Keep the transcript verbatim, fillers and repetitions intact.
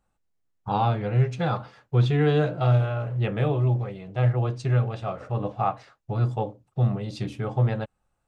啊，原来是这样。我其实呃也没有入过营，但是我记着我小时候的话，我会和父母一起去后面的。